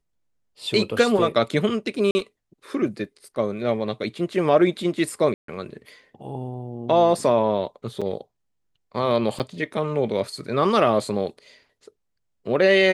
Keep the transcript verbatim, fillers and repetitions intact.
仕事して。一回もなんか基本的にフルで使うね。なんか一日丸一日使うみたいな感じで。朝、そう、あの、はちじかん労働が普通で。なんなら、その、俺